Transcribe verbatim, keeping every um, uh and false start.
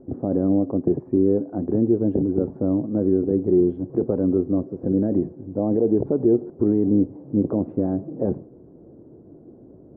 que farão acontecer a grande evangelização na vida da igreja, preparando os nossos seminaristas. Então agradeço a Deus por Ele me confiar esta